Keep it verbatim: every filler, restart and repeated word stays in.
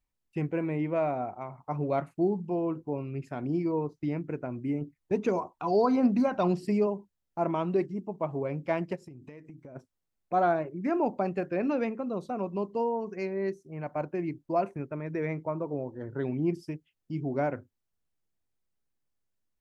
Siempre me iba a, a jugar fútbol con mis amigos, siempre también. De hecho, hoy en día aún sigo armando equipos para jugar en canchas sintéticas, para, digamos, para entretenernos de vez en cuando. O sea, no, no todo es en la parte virtual, sino también de vez en cuando como que reunirse y jugar.